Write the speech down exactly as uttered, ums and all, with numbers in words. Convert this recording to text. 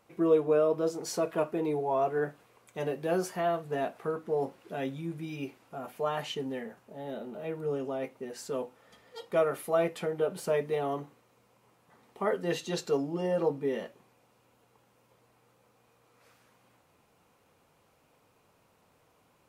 really well, doesn't suck up any water, and it does have that purple uh, U V uh, flash in there, and I really like this. So got our fly turned upside down. Part this just a little bit.